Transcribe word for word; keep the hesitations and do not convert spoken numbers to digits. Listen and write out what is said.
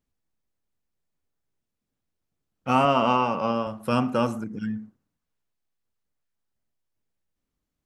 اه اه اه فهمت قصدك، ايوه.